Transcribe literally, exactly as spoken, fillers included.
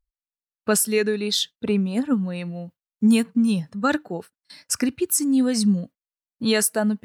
Последуй лишь примеру моему. Нет-нет, Барков, скрипицы не возьму. Я стану